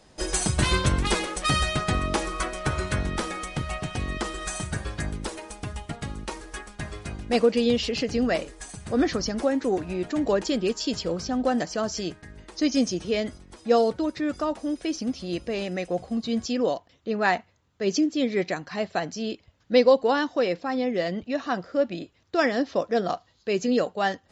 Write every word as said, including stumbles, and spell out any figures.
美国之音时事经纬，我们首先关注与中国间谍气球相关的消息。最近几天，有多支高空飞行体被美国空军击落。另外，北京近日展开反击，美国国安会发言人约翰科比断然否认了北京有关